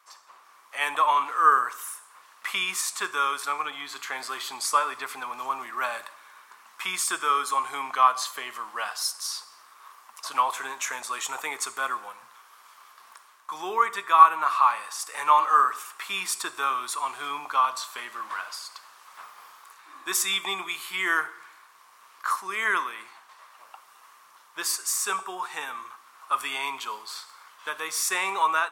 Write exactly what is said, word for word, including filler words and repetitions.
and on earth peace to those, and I'm going to use a translation slightly different than the one we read, peace to those on whom God's favor rests. It's an alternate translation. I think it's a better one. Glory to God in the highest, and on earth peace to those on whom God's favor rests. This evening we hear clearly this simple hymn of the angels that they sang on that